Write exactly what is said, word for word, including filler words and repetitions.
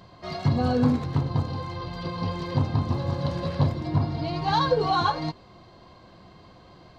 No. Here you go, what?